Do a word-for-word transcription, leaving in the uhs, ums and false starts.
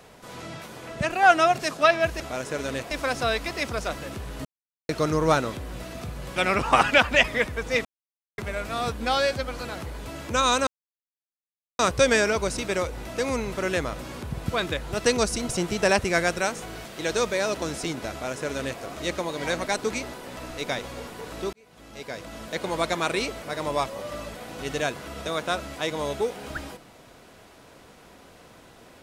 Es raro no verte jugar y verte... Para serte honesto. ¿Disfrazado? ¿De qué te disfrazaste? Con Urbano. Con Urbano negro, sí. Pero no, no de ese personaje. No, no. No, estoy medio loco, sí, pero tengo un problema. Cuente. No tengo cintita elástica acá atrás y lo tengo pegado con cinta, para serte honesto. Y es como que me lo dejo acá, tuki, y cae. Tuki, y cae. Es como vaca marrí, vaca más abajo. Literal. Tengo que estar ahí como Goku.